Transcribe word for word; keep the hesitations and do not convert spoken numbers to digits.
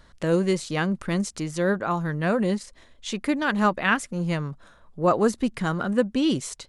Though this young prince deserved all her notice, she could not help asking him what was become of the beast.